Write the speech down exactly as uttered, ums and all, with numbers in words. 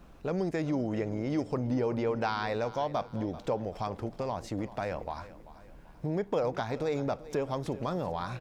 แล้วมึงจะอยู่อย่างนี้อยู่คนเดียวเดียวดายแล้วก็แบบอยู่จมกับความทุกข์ตลอดชีวิตไปเหรอวะมึงไม่เปิดโอกาสให้ตัวเองแบบเจอความสุขมั้งเหรอวะ